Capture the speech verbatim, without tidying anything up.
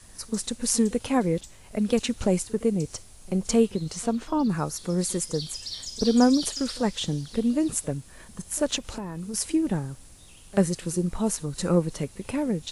was to pursue the carriage and get you placed within it, and taken to some farmhouse for assistance, but a moment's reflection convinced them that such a plan was futile, as it was impossible to overtake the carriage.